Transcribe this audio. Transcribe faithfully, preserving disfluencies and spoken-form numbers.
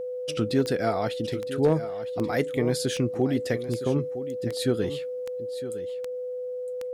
studierte er Architektur am Eidgenössischen Polytechnikum in Zürich.